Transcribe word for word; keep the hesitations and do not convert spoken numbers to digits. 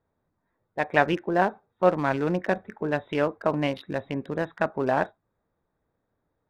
La clavícula forma l'única articulació que uneix la cintura escapular